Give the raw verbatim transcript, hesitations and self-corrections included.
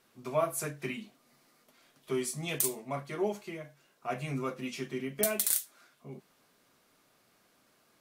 двадцать три. То есть нету маркировки один, два, три, четыре, пять.